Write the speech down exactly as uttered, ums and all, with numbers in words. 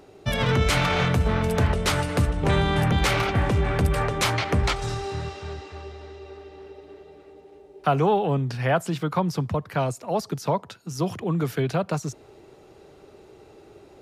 Hallo und herzlich willkommen zum Podcast Ausgezockt, Sucht ungefiltert. Das ist